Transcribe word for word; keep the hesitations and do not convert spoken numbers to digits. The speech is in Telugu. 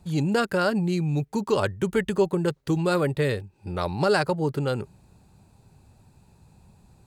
ఇందాక నీ ముక్కుకు అడ్డుపెట్టుకోకుండా తుమ్మావంటే నమ్మలేకపోతున్నాను.